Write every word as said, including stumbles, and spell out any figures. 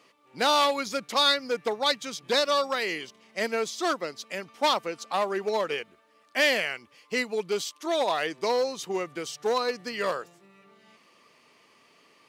Now is the time that the righteous dead are raised, and his servants and prophets are rewarded. And he will destroy those who have destroyed the earth.